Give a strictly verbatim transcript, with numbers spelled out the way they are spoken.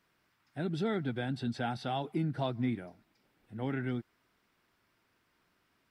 and observed events in Sasau incognito in order to